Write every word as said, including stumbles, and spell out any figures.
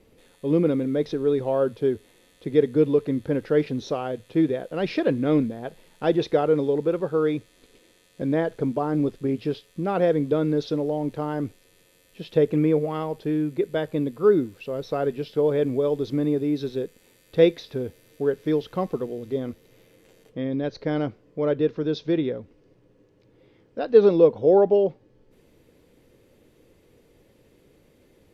aluminum, and it makes it really hard to, to get a good looking penetration side to that. And I should have known that. I just got in a little bit of a hurry, and that combined with me just not having done this in a long time, just taking me a while to get back in the groove. So I decided just to go ahead and weld as many of these as it takes to where it feels comfortable again. And that's kind of what I did for this video. That doesn't look horrible.